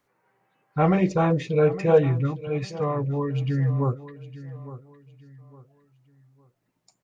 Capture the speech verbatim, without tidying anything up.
How many times should I tell you, don't play Star Wars during work?